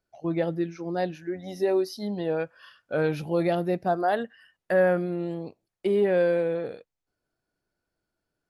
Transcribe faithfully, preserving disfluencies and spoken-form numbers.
regardais le journal, je le lisais aussi, mais heu heu, je regardais pas mal. Hem et heu